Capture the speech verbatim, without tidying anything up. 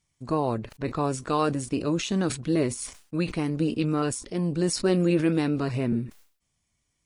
God. Because God is the ocean of bliss, we can be immersed in bliss when we remember Him.